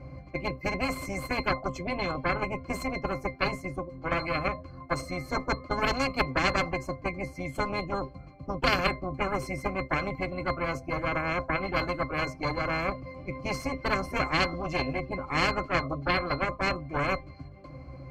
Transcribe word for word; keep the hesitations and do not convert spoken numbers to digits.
लेकिन फिर भी शीशे का कुछ भी नहीं होता है। लेकिन किसी भी तरह से कई शीशों को तोड़ा गया है और शीशों को तोड़ने के बाद आप देख सकते हैं कि शीशों में जो टूटा है, टूटे हुए शीशे में पानी फेंकने का प्रयास किया जा रहा है, पानी डालने का प्रयास किया जा रहा है कि किसी तरह से आग बुझे। लेकिन आग का गुब्बार लगातार जो है